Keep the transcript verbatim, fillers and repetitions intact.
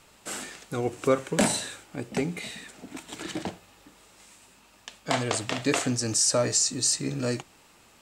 There are purples, I think, and there's a big difference in size. You see, like